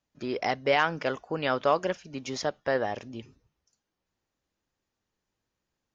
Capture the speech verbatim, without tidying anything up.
Ebbe anche alcuni autografi di Giuseppe Verdi.